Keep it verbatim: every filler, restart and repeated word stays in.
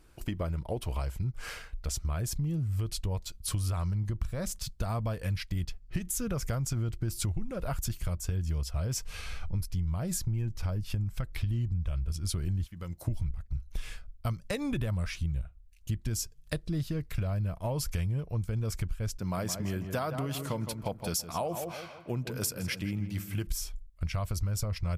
Wie bei einem Autoreifen. Das Maismehl wird dort zusammengepresst. Dabei entsteht Hitze. Das Ganze wird bis zu hundertachtzig Grad Celsius heiß und die Maismehlteilchen verkleben dann. Das ist so ähnlich wie beim Kuchenbacken. Am Ende der Maschine gibt es etliche kleine Ausgänge und wenn das gepresste Maismehl, Maismehl da durchkommt, poppt es auf und es entstehen die Flips. Ein scharfes Messer schneidet